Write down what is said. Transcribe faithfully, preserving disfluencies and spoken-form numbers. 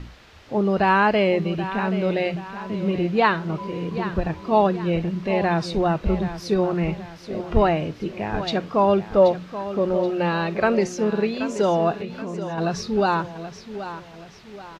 onorare dedicandole il Meridiano, che dunque raccoglie l'intera sua produzione poetica. Ci ha accolto con un grande sorriso e con la sua